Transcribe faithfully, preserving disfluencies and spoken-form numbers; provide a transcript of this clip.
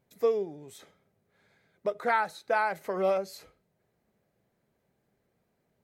fools, but Christ died for us.